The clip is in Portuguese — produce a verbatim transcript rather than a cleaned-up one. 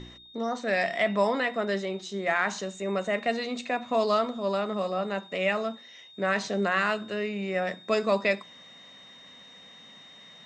Nossa, é bom, né, quando a gente acha, assim, uma série que a gente fica rolando, rolando, rolando na tela, não acha nada e eh, põe qualquer